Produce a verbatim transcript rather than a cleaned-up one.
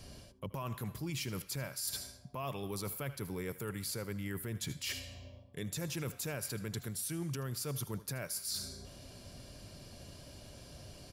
Upon completion of test, bottle was effectively a thirty-seven year vintage. Intention of test had been to consume during subsequent tests.